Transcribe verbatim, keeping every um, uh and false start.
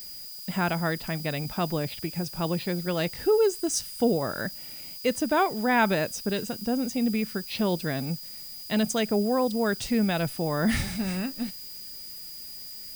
had a hard time getting published because publishers were like, who is this for? It's about rabbits, but it doesn't seem to be for children. And it's like a World War Two metaphor. Mm-hmm.